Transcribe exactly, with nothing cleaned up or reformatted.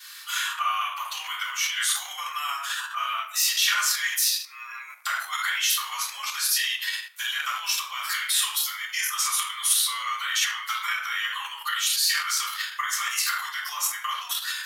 Потом это очень рискованно. Сейчас ведь такое количество возможностей для того, чтобы открыть собственный бизнес, особенно с наличием интернета и огромного количества сервисов, производить какой-то классный продукт,